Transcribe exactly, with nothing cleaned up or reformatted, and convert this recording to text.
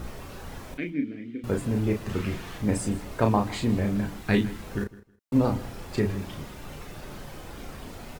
ꯄꯔꯁꯅꯦꯜ ꯂꯦꯞꯇꯕꯒꯤ ꯉꯁꯤ ꯀꯃꯥꯛꯁꯤ ꯃꯦꯝꯅ ꯑꯩ ꯆꯦꯜꯍꯟꯈꯤ꯫